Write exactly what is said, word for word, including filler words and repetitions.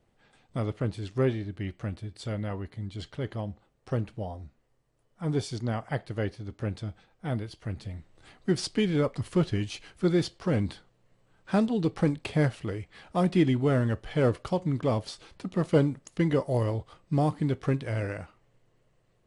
Now the print is ready to be printed, so now we can just click on Print one. And this has now activated the printer and it's printing. We've speeded up the footage for this print. Handle the print carefully, ideally wearing a pair of cotton gloves to prevent finger oil marking the print area.